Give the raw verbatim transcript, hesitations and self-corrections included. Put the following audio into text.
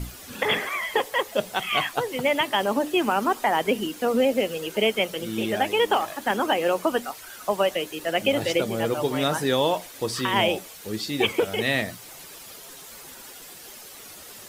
もしね、なんかあの欲しいも余ったらぜひ調布 エフエム にプレゼントにしていただけると、畑野が喜ぶと覚えておいていただけると嬉しいなと思います。喜びますよ。欲しいも、はい、美味しいですからね。